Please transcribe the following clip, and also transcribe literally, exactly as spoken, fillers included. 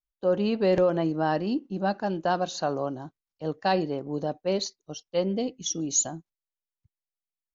Torí, Verona i Bari i va cantar a Barcelona, El Caire, Budapest, Ostende i Suïssa.